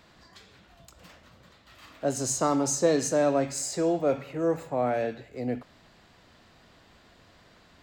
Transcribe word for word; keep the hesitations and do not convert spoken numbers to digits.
As the psalmist says, they are like silver purified in a